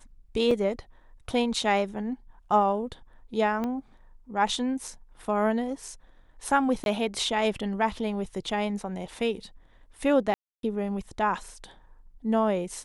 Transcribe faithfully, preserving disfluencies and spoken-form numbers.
bearded, clean-shaven, old, young, Russians, foreigners, some with their heads shaved and rattling with the chains on their feet, filled that room with dust, noise,